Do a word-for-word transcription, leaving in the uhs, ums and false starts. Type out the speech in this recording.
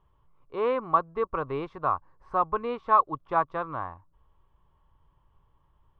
एह् मध्य प्रदेश दा सभनें शा उच्चा झरना ऐ।